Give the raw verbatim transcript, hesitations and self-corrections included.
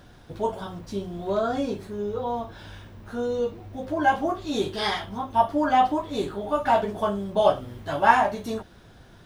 กูพูดความจริงเว้ยคือโอ้คือกูพูดแล้วพูดอีกอ่ะเพราะพอพูดแล้วพูดอีกกูก็กลายเป็นคนบ่นแต่ว่าจริงๆ